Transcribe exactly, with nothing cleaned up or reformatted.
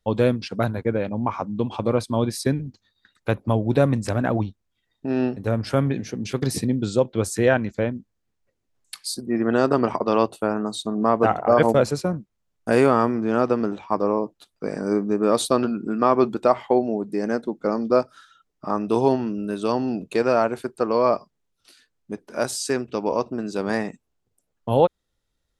قدام شبهنا كده، يعني هم عندهم حضاره اسمها وادي السند، كانت موجوده من زمان قوي. امم. انت مش فاهم، مش, مش فاكر السنين بالظبط، بس هي يعني فاهم. بس دي, دي من أقدم الحضارات فعلا أصلا المعبد عارفها بتاعهم. اساسا. أيوة يا عم، دي من أقدم الحضارات يعني. دي- دي أصلا المعبد بتاعهم والديانات والكلام ده، عندهم نظام كده، عارف انت اللي هو متقسم طبقات من زمان. ما هو